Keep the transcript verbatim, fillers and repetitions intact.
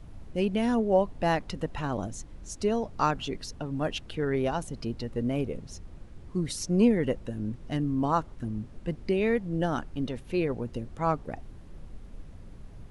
They now walked back to the palace, still objects of much curiosity to the natives, who sneered at them and mocked them, but dared not interfere with their progress.